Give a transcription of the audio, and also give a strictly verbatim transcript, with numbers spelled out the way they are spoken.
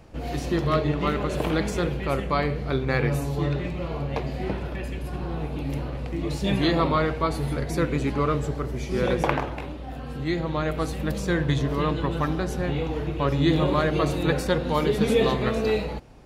इसके बाद ये हमारे पास फ्लेक्सर कार्पाई अल्नेरिस, ये हमारे पास फ्लेक्सर डिजिटोरम सुपरफिशियलिस है, ये हमारे पास फ्लेक्सर डिजिटोरम प्रोफंडस है और ये हमारे पास फ्लेक्सर पॉलिसिस लॉन्गस है।